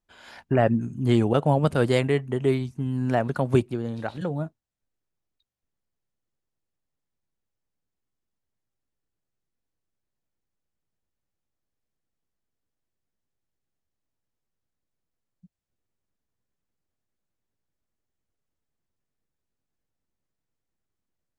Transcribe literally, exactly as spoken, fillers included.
Làm nhiều quá cũng không có thời gian để để đi làm cái công việc gì rảnh luôn á.